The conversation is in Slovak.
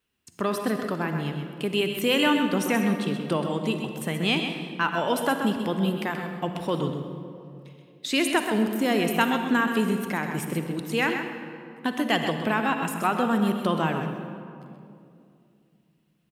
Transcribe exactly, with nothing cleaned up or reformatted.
Sprostredkovanie, keď je cieľom dosiahnutie dohody o cene a o ostatných podmienkach obchodu. Šiesta funkcia je samotná fyzická distribúcia, a teda doprava a skladovanie tovaru.